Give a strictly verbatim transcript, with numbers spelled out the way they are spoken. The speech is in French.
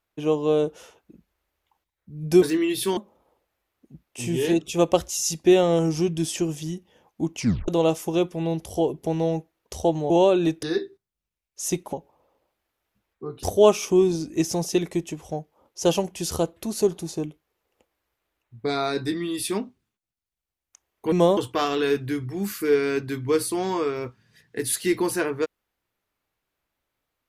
Genre, euh, Aux de, diminutions. tu fais, Ok. tu vas participer à un jeu de survie où tu vas dans la forêt pendant trois, pendant trois mois. Quoi, les- Ok. C'est quoi? Ok. Trois choses essentielles que tu prends, sachant que tu seras tout seul, tout seul. Bah, des munitions. Quand Humain, je parle de bouffe, euh, de boisson, euh, et tout ce qui est conservé.